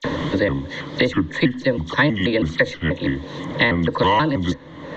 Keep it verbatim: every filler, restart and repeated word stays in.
them. They should treat them kindly and affectionately, and the Quran